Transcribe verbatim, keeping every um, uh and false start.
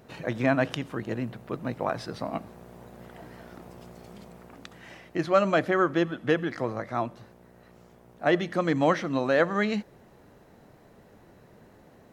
Again, I keep forgetting to put my glasses on. It's one of my favorite bib- biblical accounts. I become emotional every